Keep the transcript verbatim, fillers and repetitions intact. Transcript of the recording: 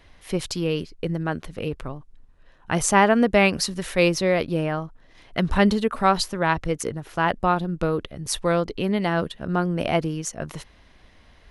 fifty-eight in the month of April. I sat on the banks of the Fraser at Yale and punted across the rapids in a flat-bottomed boat and swirled in and out among the eddies of the